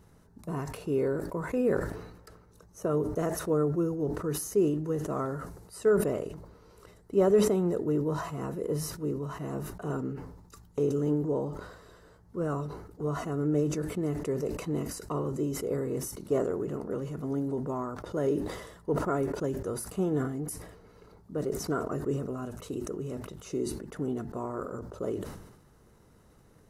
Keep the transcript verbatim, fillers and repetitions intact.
back here or here. So that's where we will proceed with our survey. The other thing that we will have is we will have um, a lingual, well, we'll have a major connector that connects all of these areas together. We don't really have a lingual bar plate. We'll probably plate those canines, but it's not like we have a lot of teeth that we have to choose between a bar or a plate.